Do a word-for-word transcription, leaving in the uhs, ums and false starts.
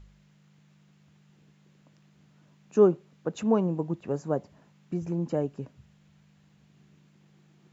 джой почему я не могу тебя звать без лентяйки